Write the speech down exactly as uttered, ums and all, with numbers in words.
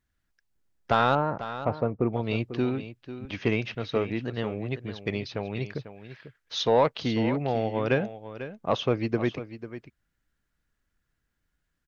tá passando por um momento diferente na sua vida, né? Único, uma experiência única. Só que uma hora a sua vida vai ter